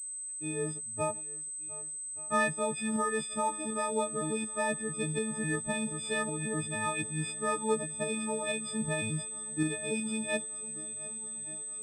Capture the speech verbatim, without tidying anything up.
I thought you were just talking about what relief factors have been for your pain for several years now. If you struggle with pain, no aches and pains, do the pain you